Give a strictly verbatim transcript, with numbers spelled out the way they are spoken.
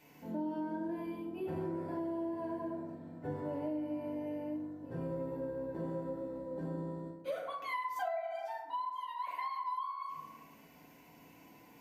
Falling in love with you. Okay, I'm sorry, this just popped into my head.